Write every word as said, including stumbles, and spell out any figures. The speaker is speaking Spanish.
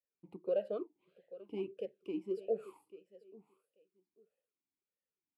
tu corazón, que, que, que dices, uff,